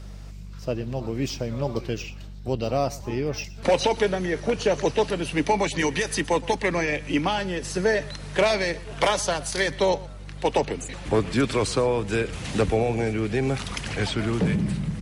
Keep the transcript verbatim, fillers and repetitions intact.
Sad je mnogo viša i mnogo teže. Voda raste još. Potopljena mi je kuća, potopljeni su mi pomoćni objekti, potopljeno je imanje, sve krave, prasad, sve to potopljeno. Od jutra sam ovdje da pomognem ljudima, jer su ljudi